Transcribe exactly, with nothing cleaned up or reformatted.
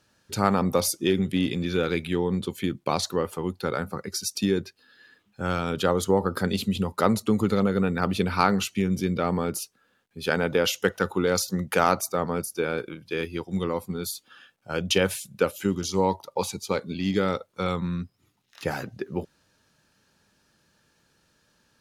getan haben, dass irgendwie in dieser Region so viel Basketball-Verrücktheit einfach existiert. Äh, Jarvis Walker kann ich mich noch ganz dunkel dran erinnern, den habe ich in Hagen spielen sehen damals. Ich einer der spektakulärsten Guards damals, der, der hier rumgelaufen ist. Äh, Jeff dafür gesorgt aus der zweiten Liga. Ähm, ja,